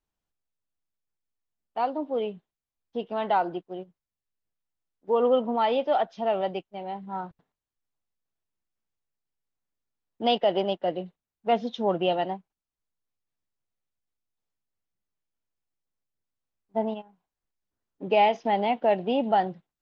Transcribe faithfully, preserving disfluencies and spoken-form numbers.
डाल दूं पूरी? ठीक है, मैं डाल दी पूरी। गोल गोल घुमाइए तो अच्छा लग रहा है दिखने में, हाँ। नहीं कर रही, नहीं कर रही, वैसे छोड़ दिया मैंने। धनिया। गैस मैंने कर दी बंद।